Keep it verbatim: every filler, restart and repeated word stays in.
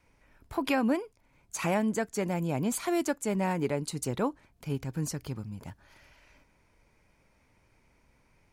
폭염은 자연적 재난이 아닌 사회적 재난이란 주제로 데이터 분석해봅니다.